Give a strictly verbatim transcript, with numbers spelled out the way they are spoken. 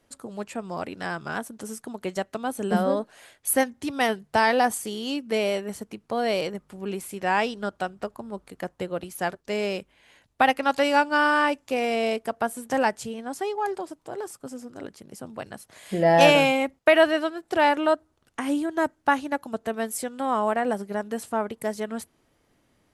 con mucho amor y nada más. Entonces como que ya tomas el Ujú. lado sentimental así de, de ese tipo de, de publicidad y no tanto como que categorizarte para que no te digan, ay, que capaz es de la China. O sea, igual, o sea, todas las cosas son de la China y son buenas. Claro. Eh, pero ¿de dónde traerlo? Hay una página, como te menciono ahora, las grandes fábricas ya no